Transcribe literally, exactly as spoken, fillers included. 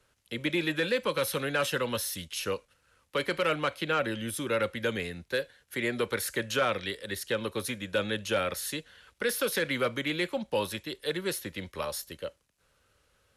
I birilli dell'epoca sono in acero massiccio. Poiché però il macchinario li usura rapidamente, finendo per scheggiarli e rischiando così di danneggiarsi, presto si arriva a birilli compositi e rivestiti in plastica.